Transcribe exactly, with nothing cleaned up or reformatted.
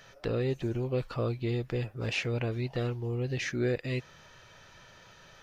ادعای دروغ کاگب و شوروی در مورد شیوع ایدز